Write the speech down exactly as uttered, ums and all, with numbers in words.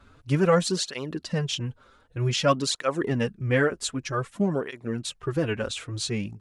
Give it our sustained attention, and we shall discover in it merits which our former ignorance prevented us from seeing.